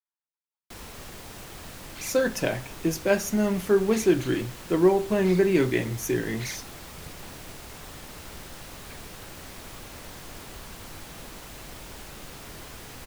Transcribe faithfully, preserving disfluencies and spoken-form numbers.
Surtech is best known for Wizardry, the role-playing video game series.